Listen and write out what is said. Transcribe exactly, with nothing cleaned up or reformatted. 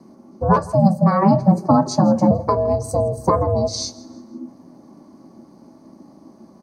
Russell is married with four children and lives in Sammamish.